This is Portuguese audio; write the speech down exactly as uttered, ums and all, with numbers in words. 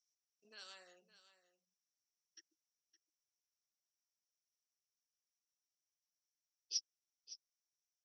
Não, é. Não, é.